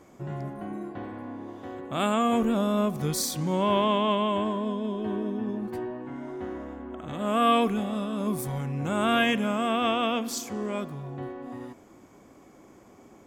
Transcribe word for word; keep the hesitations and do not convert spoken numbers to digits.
Out of the smoke, out of our night of struggle,